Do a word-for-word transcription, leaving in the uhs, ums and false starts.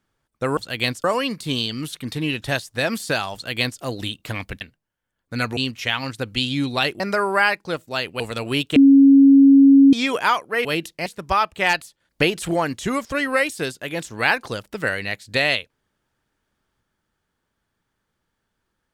The against throwing teams continue to test themselves against elite competition. The number one team challenged the B U lightweight and the Radcliffe lightweight over the weekend. B U outraged weights against the Bobcats. Bates won two of three races against Radcliffe the very next day.